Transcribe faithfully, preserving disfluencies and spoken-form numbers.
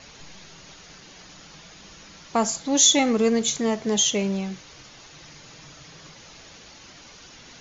Послушаем рыночные отношения.